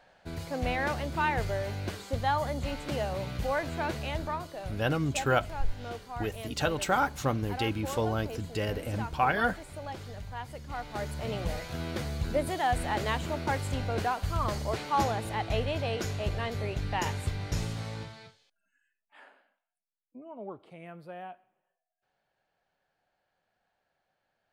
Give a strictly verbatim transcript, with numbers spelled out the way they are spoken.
Camaro and Firebird, Chevelle and G T O, Ford Truck and Bronco, Venom Trip, with the title track from their debut full-length Dead Empire. Selection of classic car parts anywhere. Visit us at national parts depot dot com or call us at eight eight eight, eight nine three, FAST. You want to know where Cam's at?